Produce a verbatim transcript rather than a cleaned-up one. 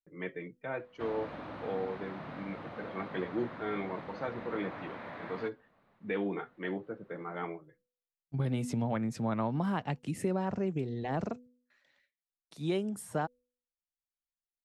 meten cacho o de mm, personas que les gustan o cosas así por el estilo. Entonces, de una, me gusta este tema, hagámosle. Buenísimo, buenísimo. Bueno, vamos a, aquí se va a revelar quién sabe